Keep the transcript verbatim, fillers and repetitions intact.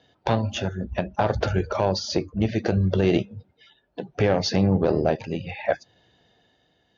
Puncture and artery cause significant bleeding; the piercing will likely have